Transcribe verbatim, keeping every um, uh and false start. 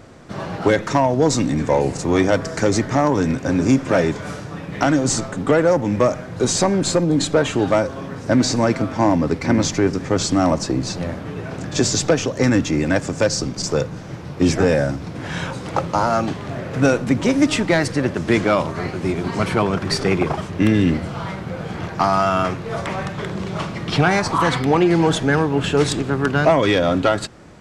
Where Carl wasn't involved, we had Cozy Powell in, and he played, and it was a great album. But there's some something special about Emerson, Lake and Palmer, the chemistry of the personalities. Yeah. Just a special energy and effervescence that is sure. there. Um, the the gig that you guys did at the Big O, the, the Montreal Olympic Stadium. Mm. Um, can I ask if that's one of your most memorable shows that you've ever done? Oh yeah, undoubtedly.